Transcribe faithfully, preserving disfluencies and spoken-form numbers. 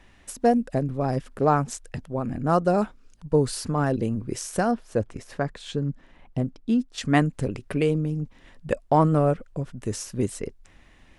Husband and wife glanced at one another, both smiling with self-satisfaction and each mentally claiming the honor of this visit.